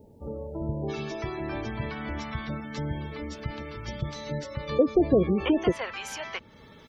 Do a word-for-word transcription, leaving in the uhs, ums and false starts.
Este servicio, este servicio te...